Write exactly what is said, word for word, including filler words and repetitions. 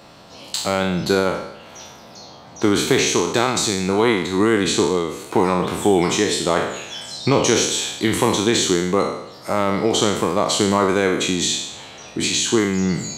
and uh, there was Fish sort of dancing in the way to really sort of putting on a performance yesterday, not just in front of this swim, but um, also in front of that swim over there, which is which is swim